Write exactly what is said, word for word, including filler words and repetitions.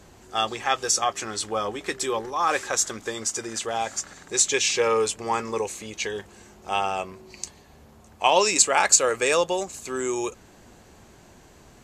uh, we have this option as well. We could do a lot of custom things to these racks. This just shows one little feature. Um, all these racks are available through